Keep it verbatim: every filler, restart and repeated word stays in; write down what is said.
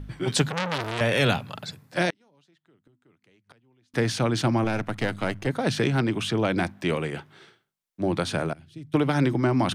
Mutta se jäi elämään sitten. Äh, joo, siis kyllä, kyllä, kyllä. Keikkajulisteissa oli sama lärpäke ja kaikkea. Kai se ihan niin kuin sillain nätti oli ja muuta sälä. Siitä tuli vähän niin kuin meidän